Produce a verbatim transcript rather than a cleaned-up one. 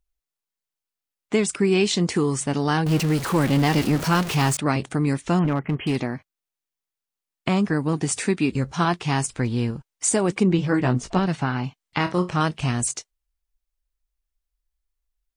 There's creation tools that allow you to record and edit your podcast right from your phone or computer. Anchor will distribute your podcast for you, so it can be heard on Spotify, Apple Podcast,